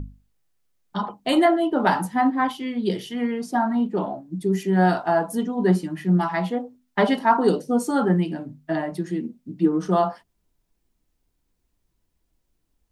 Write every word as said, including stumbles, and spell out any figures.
啊，哎，那那个晚餐它是也是像那种就是呃自助的形式吗？还是还是它会有特色的那个呃，就是比如说